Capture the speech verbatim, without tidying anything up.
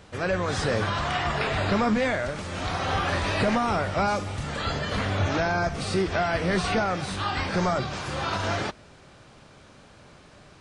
Let everyone say. Come up here. Come on. Up. Left. See. All right. Here she comes. Come on.